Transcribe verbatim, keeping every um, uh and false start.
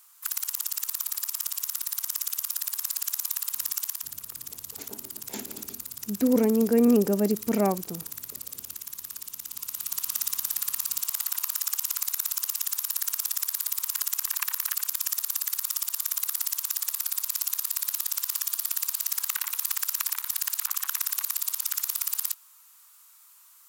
Дура, не гони, говори правду.